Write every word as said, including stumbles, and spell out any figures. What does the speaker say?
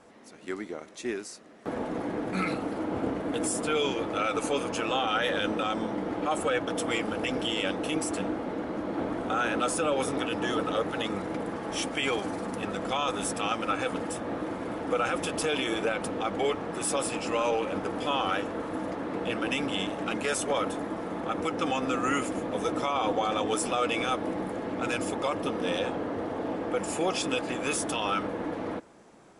So here we go. Cheers. It's still uh, the fourth of July and I'm halfway between Meningie and Kingston. Uh, and I said I wasn't going to do an opening spiel in the car this time, and I haven't. But I have to tell you that I bought the sausage roll and the pie in Meningie, and guess what? I put them on the roof of the car while I was loading up and then forgot them there. But fortunately this time